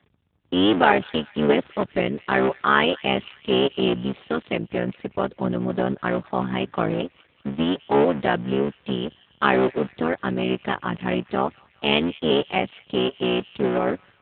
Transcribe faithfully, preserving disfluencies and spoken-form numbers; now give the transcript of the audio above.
ই বাৰ্ষিক U S open আৰু I S কে এ বিশ্ব চেম্পিয়নশ্বিপত অনুমোদন আৰু সহায় কৰে, যি অ' ডাব্লিউ টি আৰু উত্তৰ আমেৰিকা আধাৰিত N A S K A টুৰৰ